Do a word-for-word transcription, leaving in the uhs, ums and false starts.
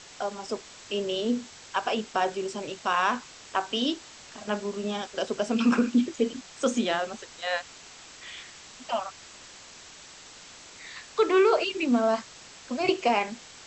eh, masuk ini apa I P A, jurusan I P A, tapi karena gurunya nggak suka sama gurunya jadi sosial maksudnya. Kalau aku dulu ini malah kebalikan.